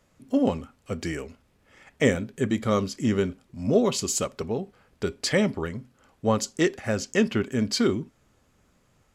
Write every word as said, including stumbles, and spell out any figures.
on a deal, and it becomes even more susceptible to tampering once it has entered into